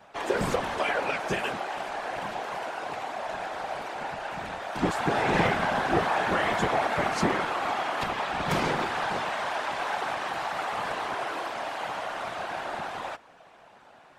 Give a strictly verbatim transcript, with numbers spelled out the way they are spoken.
There's some fire left in him. Displaying a wide range of offense here.